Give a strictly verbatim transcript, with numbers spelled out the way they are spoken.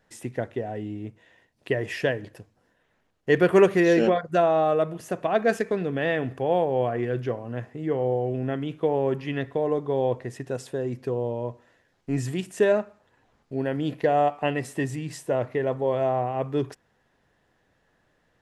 che hai, che hai scelto. E per quello che Sì. riguarda la busta paga, secondo me un po' hai ragione. Io ho un amico ginecologo che si è trasferito in Svizzera, un'amica anestesista che lavora a Bruxelles.